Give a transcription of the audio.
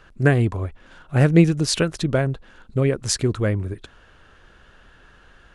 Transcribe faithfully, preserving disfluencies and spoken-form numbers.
Nay, boy, I have neither the strength to bend, nor yet the skill to aim with it.